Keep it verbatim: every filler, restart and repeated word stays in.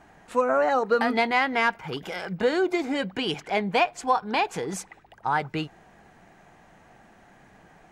for her album. Uh, now, now, now, Peek. Uh, Boo did her best, and that's what matters. I'd be